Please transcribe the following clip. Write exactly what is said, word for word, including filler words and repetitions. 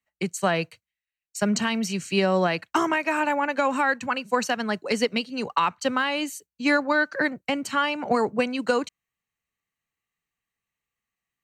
it's like sometimes you feel like, oh my God, I want to go hard twenty-four seven. Like, is it making you optimize your work or, and time? Or when you go to